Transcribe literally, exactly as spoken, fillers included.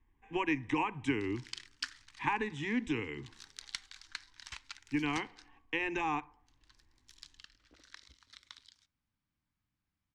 What did God do? How did you do? You know, and uh,